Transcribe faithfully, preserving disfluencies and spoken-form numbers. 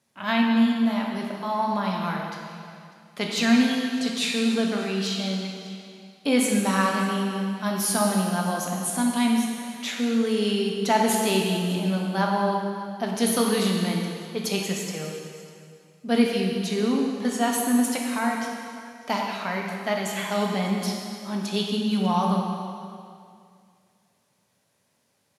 I mean that with all my heart. The journey to true liberation is maddening on so many levels, and sometimes truly devastating in the level of disillusionment it takes us to. But if you do possess the mystic heart, that heart that is hell-bent on taking you all